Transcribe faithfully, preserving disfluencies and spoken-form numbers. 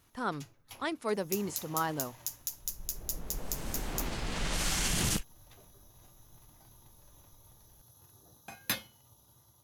Come, I'm for the Venus de Milo.